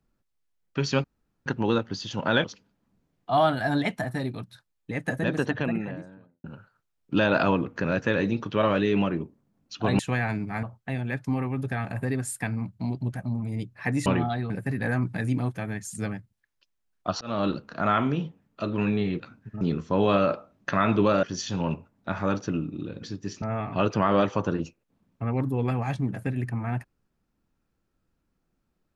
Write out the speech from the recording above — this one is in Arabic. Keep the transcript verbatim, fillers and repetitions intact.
بيبسي مان كانت موجوده على بلاي ستيشن انا لعبت اصلا. اه انا أنا لعبت اتاري برضه. لعبت اتاري لعبت بس اتاري اتاكن. حديث شويه. لا لا اول كان اتاري القديم كنت بلعب عليه ماريو. سوبر عايز شويه عن عن ايوه لعبت مره برضه كان على اتاري بس كان م... مت... م- يعني حديث ماريو. مع ايوه الاتاري القديم قديم قوي بتاع ده زمان. اصل انا اقول لك انا عمي اكبر مني بسنين فهو كان عنده بقى بلاي ستيشن واحد. انا حضرت ال ست سنين اه حضرت معاه بقى الفتره دي. انا برضه والله وحشني الاتاري اللي كان معانا.